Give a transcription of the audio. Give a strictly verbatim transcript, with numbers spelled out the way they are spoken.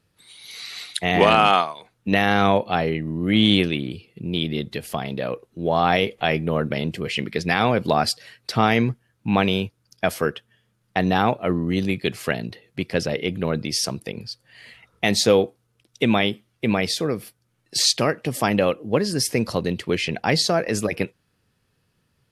And wow. Now I really needed to find out why I ignored my intuition, because now I've lost time, money, effort, and now a really good friend because I ignored these some things. And so in my, in my sort of start to find out what is this thing called intuition, I saw it as like an